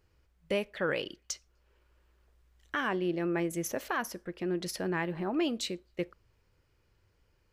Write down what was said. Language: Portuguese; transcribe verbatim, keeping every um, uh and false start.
Decorate. Ah, Lilian, mas isso é fácil, porque no dicionário realmente